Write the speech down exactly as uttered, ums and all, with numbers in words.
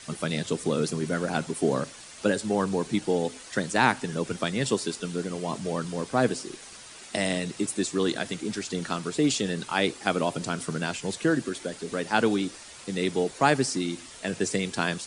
on financial flows than we've ever had before. But as more and more people transact in an open financial system, they're going to want more and more privacy. And it's this really, I think, interesting conversation. And I have it oftentimes from a national security perspective, right? How do we enable privacy and at the same time